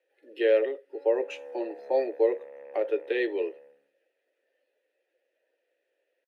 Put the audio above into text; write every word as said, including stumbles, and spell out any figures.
Girl works on homework at a table.